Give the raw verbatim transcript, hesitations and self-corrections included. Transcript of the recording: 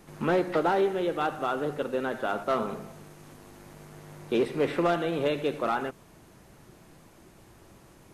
मैं इब्तिदा ही में ये बात वाज़ेह कर देना चाहता हूं कि इसमें शुबा नहीं है कि कुरान